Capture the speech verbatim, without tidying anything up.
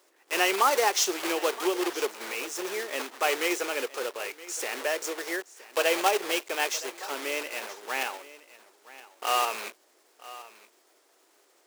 And I might actually, you know what, do a little bit of maze in here. And by maze, I'm not going to put up, like, sandbags over here. But I might make them actually come in and around. Um,